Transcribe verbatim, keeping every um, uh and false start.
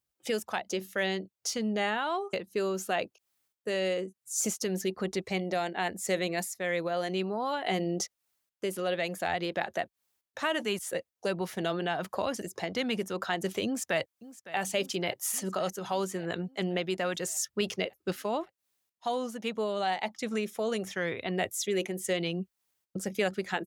feels quite different to now. It feels like the systems we could depend on aren't serving us very well anymore. And there's a lot of anxiety about that. Part of these global phenomena, of course, it's pandemic, it's all kinds of things, but our safety nets have got lots of holes in them, and maybe they were just weak nets before. Holes that people are actively falling through, and that's really concerning. So I feel like we can't